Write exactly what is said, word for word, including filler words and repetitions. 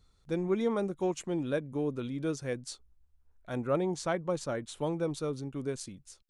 Then William and the coachman let go the leaders' heads, and running side by side swung themselves into their seats.